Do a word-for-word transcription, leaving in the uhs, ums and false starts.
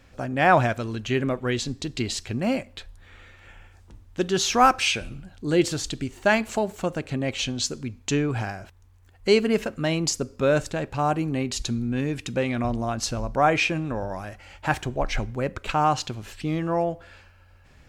They now have a legitimate reason to disconnect. The disruption leads us to be thankful for the connections that we do have, even if it means the birthday party needs to move to being an online celebration, or I have to watch a webcast of a funeral.